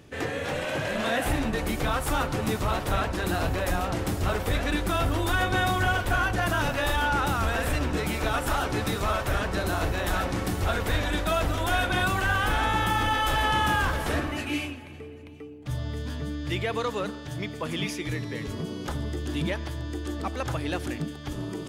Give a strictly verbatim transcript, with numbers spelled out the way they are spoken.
मैं जिंदगी का साथ निभाता चला गया, हर फिक्र को धुएं में उड़ाता चला गया। मैं जिंदगी का साथ निभाता चला गया, हर फिक्र को धुएं में उड़ा जिंदगी। दिग्या बरोबर मी पहिली सिगरेट पेली। दिग्या आपला पहिला फ्रेंड,